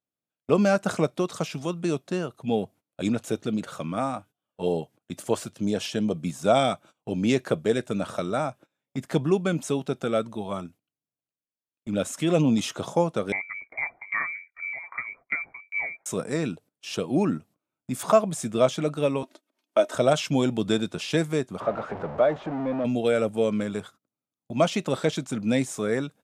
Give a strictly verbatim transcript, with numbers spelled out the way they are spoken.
לא מעט החלטות חשובות ביותר, כמו האם לצאת למלחמה, או לתפוס את מי השם בביזה, או מי יקבל את הנחלה, התקבלו באמצעות הטלת גורל. אם להזכיר לנו נשכחות, הרי ישראל, שאול, נבחר בסדרה של הגרלות. בהתחלה שמואל בודד את השבט, ואחר כך את הבית שממנו אמור היה לבוא המלך. ומה שהתרחש אצל בני ישראל